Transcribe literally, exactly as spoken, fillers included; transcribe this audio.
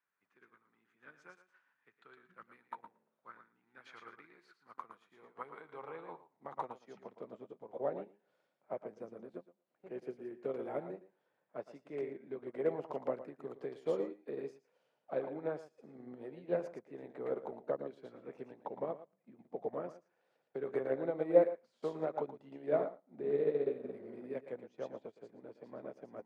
Ministerio de Economía y Finanzas. Estoy también con Juan Ignacio Rodríguez, más conocido, Dorrego, más conocido por todos nosotros por Juani, ah, pensando en eso, que es el director de la ANDE. Así que lo que queremos compartir con ustedes hoy es algunas medidas que tienen que ver con cambios en el régimen COMAP y un poco más, pero que en alguna medida son una continuidad de medidas que anunciamos hace algunas semanas en materia